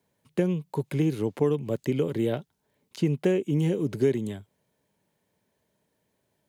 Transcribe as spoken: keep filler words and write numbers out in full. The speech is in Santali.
ᱢᱤᱫᱴᱟᱝ ᱠᱩᱠᱞᱤ ᱨᱚᱯᱚᱲ ᱵᱟᱹᱛᱤᱞᱚᱜ ᱨᱮᱭᱟᱜ ᱪᱤᱱᱛᱟᱹ ᱤᱧᱮ ᱩᱫᱽᱜᱟᱹᱨᱤᱧᱟ ᱾